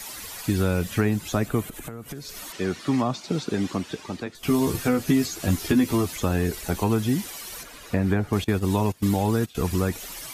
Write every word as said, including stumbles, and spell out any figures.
He's a trained psychotherapist. He has two masters in cont contextual therapies and clinical psy psychology, and therefore she has a lot of knowledge of like